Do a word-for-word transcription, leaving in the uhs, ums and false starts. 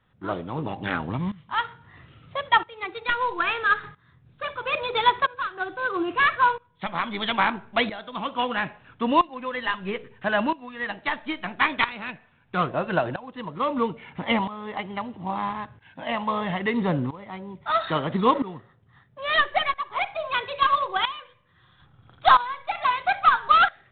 Lời nói ngọt ngào lắm. À, sếp đọc tin nhắn trên Yahoo của em à? Sếp có biết như thế là xâm phạm đời tư của người khác không? Xâm phạm gì mà xâm phạm? Bây giờ tôi mà hỏi cô nè, tôi muốn cô vô đây làm việc hay là muốn cô vô đây làm chat chít thằng tán trai ha? Trời ơi, cái lời nói thế mà gớm luôn. Em ơi anh nóng quá, em ơi hãy đến gần với anh. À, trời ơi thì gớm luôn. Nghĩa là sếp đã đọc hết tin nhắn trên Yahoo của em. Trời ơi, sếp là em thất vọng quá.